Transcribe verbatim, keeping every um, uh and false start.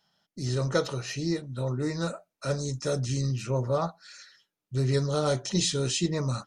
Ils ont quatre filles, dont l'une, Anita Dymszówna, deviendra actrice au cinéma.